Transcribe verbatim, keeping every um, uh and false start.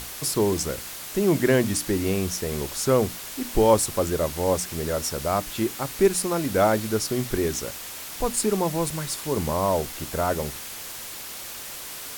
Souza. Tenho grande experiência em locução e posso fazer a voz que melhor se adapte à personalidade da sua empresa. Pode ser uma voz mais formal, que traga um